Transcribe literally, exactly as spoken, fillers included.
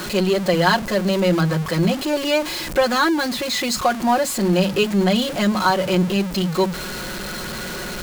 के लिए तैयार करने में मदद करने के लिए प्रधानमंत्री श्री स्कॉट मॉरिसन ने एक नई एम आर एन ए टीकों